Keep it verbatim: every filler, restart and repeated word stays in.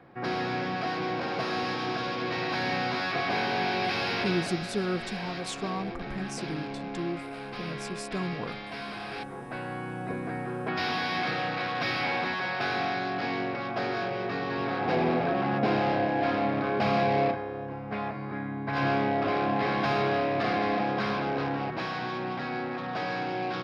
He was observed to have a strong propensity to do fancy stonework.